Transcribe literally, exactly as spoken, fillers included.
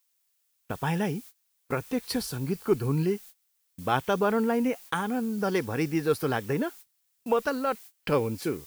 तपाईलाई प्रत्यक्ष सङ्गीतको धुनले वातावरणलाई नै आनन्दले भरिदिए जस्तो लाग्दैन? म त लट्ठ हुन्छु।